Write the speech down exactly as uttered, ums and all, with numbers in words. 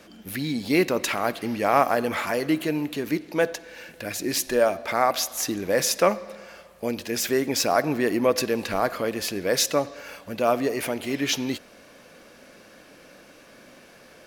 wie jeder Tag im Jahr einem Heiligen gewidmet. Das ist der Papst Silvester. Und deswegen sagen wir immer zu dem Tag heute Silvester. Und da wir Evangelischen nicht